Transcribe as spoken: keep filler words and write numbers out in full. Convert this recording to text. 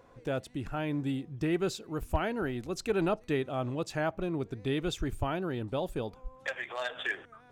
that's behind the Davis Refinery. Let's get an update on what's happening with the Davis Refinery in Belfield. I'd be glad to.